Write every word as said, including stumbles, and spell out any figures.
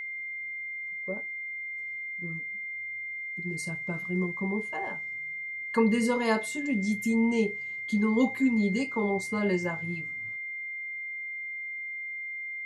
Pourquoi? Ben, ils ne savent pas vraiment comment faire. Comme des oreilles absolues d'innés qui n'ont aucune idée comment cela les arrive.